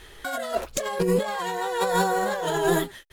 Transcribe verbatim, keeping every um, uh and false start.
Tender.